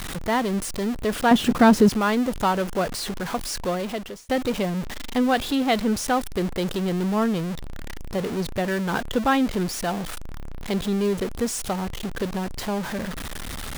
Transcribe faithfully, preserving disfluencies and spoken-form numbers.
At that instant there flashed across his mind the thought of what Serpuhovskoy had just said to him, and what he had himself been thinking in the morning, that it was better not to bind himself, and he knew that this thought he could not tell her.